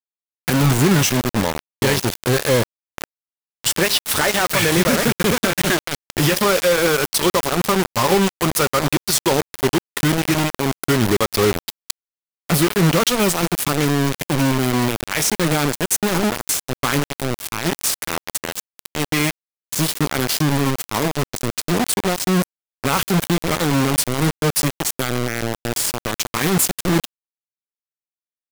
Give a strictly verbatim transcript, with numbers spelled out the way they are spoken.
Einen wunderschönen guten Morgen. Ja, richtig. Äh, äh, sprech Freiherr von der Leber weg. Jetzt mal äh, zurück auf Anfang. Warum und seit wann gibt es überhaupt Produktköniginnen und Könige überzeugt? Also in Deutschland hat es angefangen in den dreißiger Jahren des letzten Jahrhunderts. Bei einem Pfalz sich von einer schönen Frau repräsentieren zu lassen. Nach dem Krieg neunzehnhundertneunundvierzig ist dann das Deutsche Weininstitut